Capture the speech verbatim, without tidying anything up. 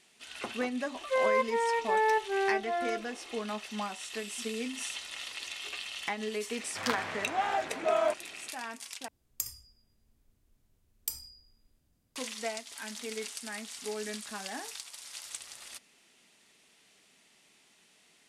When the oil is hot, add a tablespoon of mustard seeds and let it splatter. Start splattering. Cook that until it's nice golden color.